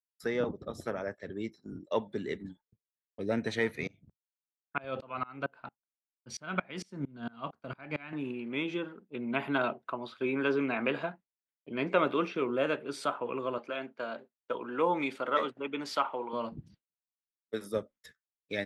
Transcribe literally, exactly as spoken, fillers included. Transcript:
شخصية وبتأثّر على تربية الأب لابنه، والّا أنت شايف إيه؟ أيوه طبعًا عندك حق، بس أنا باحس إن أكتر حاجة يعني major إن إحنا كمصريين لازم نعملها، إن أنت ما تقولش لولادك إيه الصح وإيه الغلط، لأ أنت تقول لهم يفرّقوا إزاي بين الصح والغلط. بالضبط. يعني